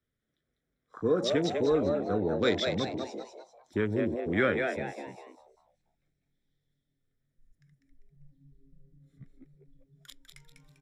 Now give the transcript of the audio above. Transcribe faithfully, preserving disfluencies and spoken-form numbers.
合情合理的我为什么不信？因为你不愿意相信。